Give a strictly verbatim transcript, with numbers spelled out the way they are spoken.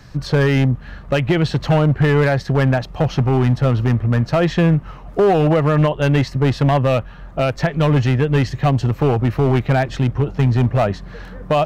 team, they give us a time period as to when that's possible in terms of implementation, or whether or not there needs to be some other uh, technology that needs to come to the fore before we can actually put things in place. But